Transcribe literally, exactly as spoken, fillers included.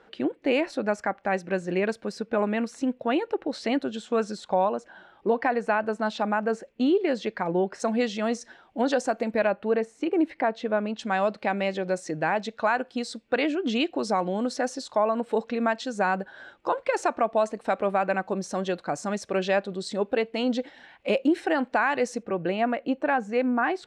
que um terço das capitais brasileiras possui pelo menos cinquenta por cento de suas escolas localizadas nas chamadas ilhas de calor, que são regiões onde essa temperatura é significativamente maior do que a média da cidade. Claro que isso prejudica os alunos se essa escola não for climatizada. Como que essa proposta que foi aprovada na Comissão de Educação, esse projeto do senhor, pretende é, enfrentar esse problema e trazer mais